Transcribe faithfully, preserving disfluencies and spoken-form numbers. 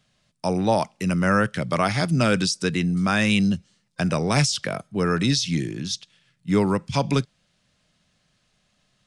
a lot in America, but I have noticed that in Maine and Alaska, where it is used, your Republican